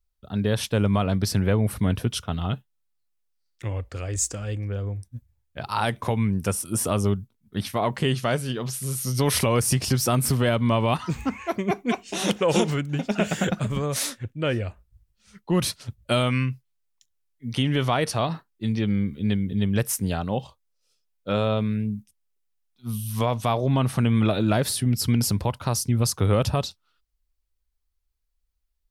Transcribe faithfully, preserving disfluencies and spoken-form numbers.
an der Stelle mal ein bisschen Werbung für meinen Twitch-Kanal. Oh, dreiste Eigenwerbung. Ja, komm, das ist also, ich war, okay, ich weiß nicht, ob es so schlau ist, die Clips anzuwerben, aber ich glaube nicht. Aber, naja. Gut, ähm, gehen wir weiter in dem, in dem, in dem letzten Jahr noch. Ähm, wa- warum man von dem Livestream zumindest im Podcast nie was gehört hat.